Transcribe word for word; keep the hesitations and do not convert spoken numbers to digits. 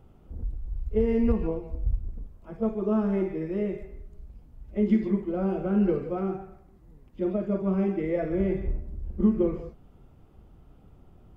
Eno atako da hende de enji brukla Randolph ba chamba atako hende ya be Rudolf